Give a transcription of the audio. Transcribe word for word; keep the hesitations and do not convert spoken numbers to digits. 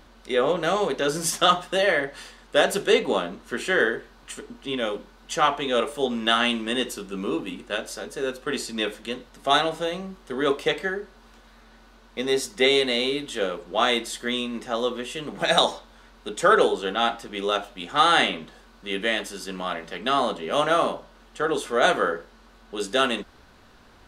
You know, no, it doesn't stop there. That's a big one, for sure. Tr you know, chopping out a full nine minutes of the movie. That's, I'd say that's pretty significant. The final thing, the real kicker, in this day and age of widescreen television, well, the Turtles are not to be left behind the advances in modern technology. Oh no, Turtles Forever was done in